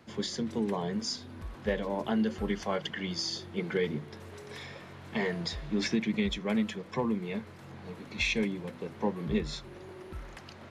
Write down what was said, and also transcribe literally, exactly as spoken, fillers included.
for simple lines that are under forty-five degrees in gradient. And you'll see that we're going to run into a problem here. I'll quickly show you what that problem is.